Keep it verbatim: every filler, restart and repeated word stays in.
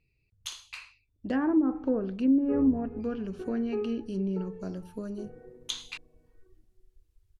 Dano mapol gimiyo mot bot lupwonyegi I nino pa lupwonye.